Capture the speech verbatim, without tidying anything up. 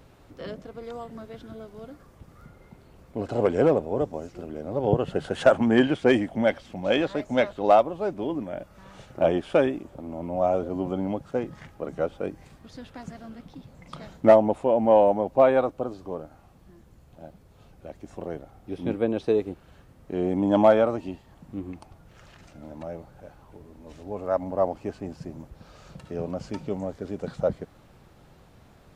Trabalhou alguma vez na lavoura? Eu trabalhei na lavoura, pois, trabalhei na lavoura, sei seixar milho, sei como é que se fumeia, sei como é que se labra, sei tudo, não é? Aí sei, não, não há dúvida nenhuma que sei, por acaso sei. Os seus pais eram daqui? Não, o meu, o meu, o meu pai era de Paredes de Goura, ah. é, era aqui de Ferreira. E o senhor veio nascer aqui? E minha mãe era daqui. Uhum. Minha mãe, é, os meus avós já moravam aqui assim em cima. Eu nasci aqui numa casita que está aqui.